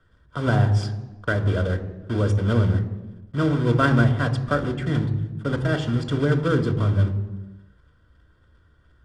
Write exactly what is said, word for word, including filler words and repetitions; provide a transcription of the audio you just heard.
"Alas," cried the other, who was the milliner, "no one will buy my hats partly trimmed, for the fashion is to wear birds upon them."